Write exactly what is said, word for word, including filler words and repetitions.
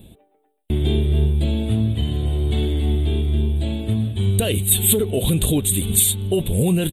Tyd vir oggendgodsdiens op honderd